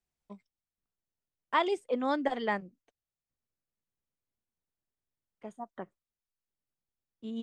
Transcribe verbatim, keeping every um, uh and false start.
أليس إن وندرلاند. كسبتك.